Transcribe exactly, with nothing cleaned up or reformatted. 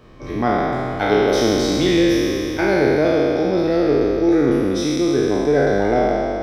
más agrupaciones civiles han alertado cómo es grave lo que ocurre en los municipios de frontera como Jalapa.